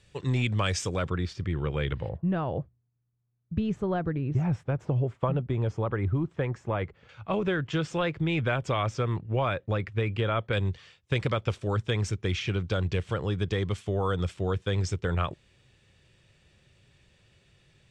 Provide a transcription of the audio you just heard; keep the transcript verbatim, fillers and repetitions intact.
don't need my celebrities to be relatable. No. Be celebrities. Yes, that's the whole fun of being a celebrity. Who thinks like, oh, they're just like me. That's awesome. What? Like they get up and think about the four things that they should have done differently the day before and the four things that they're not